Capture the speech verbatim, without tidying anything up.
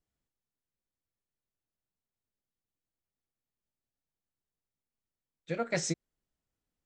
Yo creo que sí.